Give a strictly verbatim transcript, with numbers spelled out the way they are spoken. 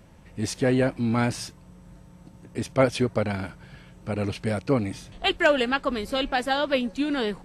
es que haya más espacio para, para los peatones. El problema comenzó el pasado veintiuno de julio.